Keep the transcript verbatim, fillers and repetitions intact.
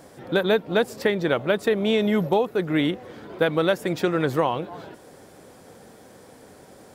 Let, let, let's change it up. Let's say me and you both agree that molesting children is wrong.